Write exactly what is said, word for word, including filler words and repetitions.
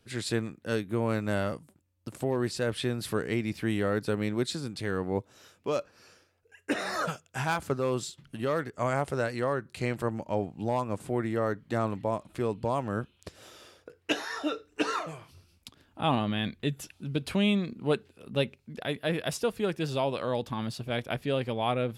Richardson uh, going uh, four receptions for eighty-three yards. I mean, which isn't terrible, but half of those yard, or half of that yard came from a long, a forty-yard down the bo- field bomber. I don't know, man. It's between what, like, I, I, I still feel like this is all the Earl Thomas effect. I feel like a lot of